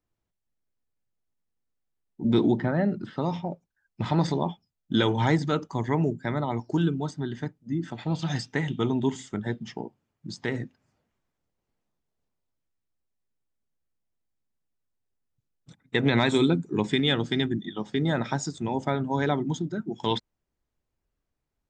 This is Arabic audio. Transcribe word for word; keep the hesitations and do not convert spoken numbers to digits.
ب- وكمان الصراحة محمد صلاح، لو عايز بقى تكرمه كمان على كل المواسم اللي فاتت دي، فمحمد صلاح يستاهل بالون دور في نهاية مشواره. يستاهل. يا ابني انا عايز اقول لك، رافينيا رافينيا بن- رافينيا انا حاسس ان هو فعلا هو هيلعب الموسم ده وخلاص.